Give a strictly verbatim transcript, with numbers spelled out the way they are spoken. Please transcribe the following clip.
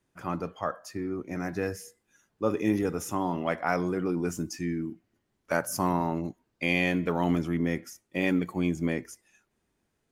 Anaconda Part Two, and I just love the energy of the song. Like I literally listened to that song and the Romans remix and the Queens mix